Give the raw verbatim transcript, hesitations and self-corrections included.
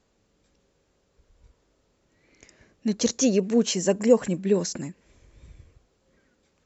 начерти ебучий заглохни блесны